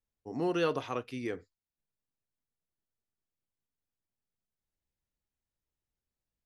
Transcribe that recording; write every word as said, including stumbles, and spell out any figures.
ومو رياضة حركية.